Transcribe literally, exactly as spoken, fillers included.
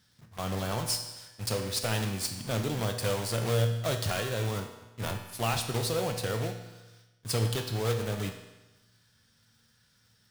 home allowance, and so we were staying in these, you know, little motels that were okay. They weren't, you know, flash, but also they weren't terrible. And so we'd get to work, and then we